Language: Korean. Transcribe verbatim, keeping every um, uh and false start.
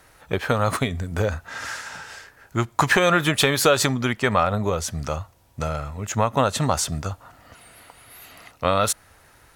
표현하고 있는데 그, 그 표현을 좀 재밌어 하시는 분들이 꽤 많은 것 같습니다. 네, 오늘 주말권 아침 맞습니다. 아,